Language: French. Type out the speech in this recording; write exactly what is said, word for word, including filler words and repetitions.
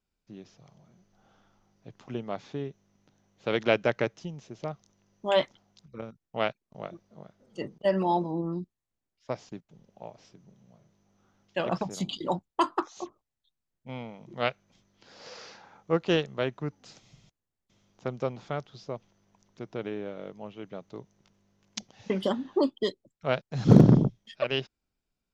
essayé ça, ouais. Et poulet mafé, c'est avec la dacatine, c'est ça? Ouais, Euh, Ouais, ouais, ouais. c'est tellement bon. Ça, c'est bon. Oh, c'est bon, ouais. C'est vraiment Excellent. succulent. Hmm, ouais. Ok, bah écoute, ça me donne faim tout ça. Peut-être aller euh, manger bientôt. C'est bien. Ok. Ouais. Allez.